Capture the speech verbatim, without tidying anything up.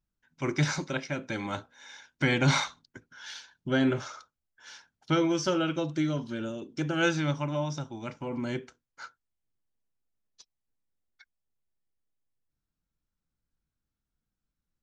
¿Por qué lo traje a tema? Pero bueno, fue un gusto hablar contigo, pero ¿qué te parece si mejor vamos a jugar Fortnite?